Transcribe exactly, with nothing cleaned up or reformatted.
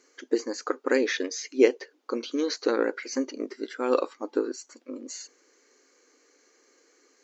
to business corporations, yet continues to represent individuals of modest means.